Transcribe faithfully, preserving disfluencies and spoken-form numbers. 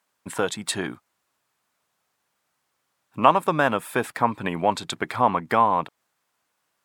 thirty-two. None of the men of Fifth Company wanted to become a guard.